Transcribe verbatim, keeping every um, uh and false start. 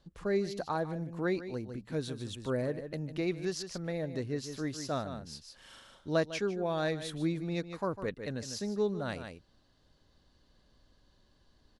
praised Ivan greatly because of his bread, and gave this command to his three sons: "Let your wives weave me a carpet in a single night."